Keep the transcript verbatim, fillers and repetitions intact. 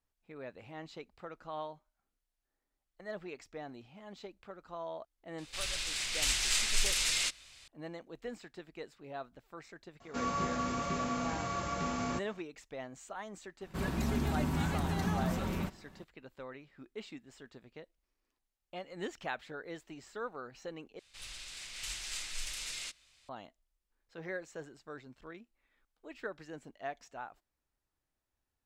Here we have the handshake protocol. And then if we expand the handshake protocol, and then further we expand the certificate, and then it, within certificates we have the first certificate right here. And then if we expand signed certificate, we type signed by a certificate authority who issued the certificate. And in this capture is the server sending it client. So here it says it's version three, which represents an X dot